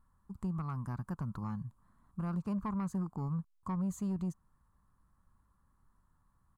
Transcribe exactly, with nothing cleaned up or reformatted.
bukti melanggar ketentuan. Beralih ke informasi hukum, Komisi Yudisial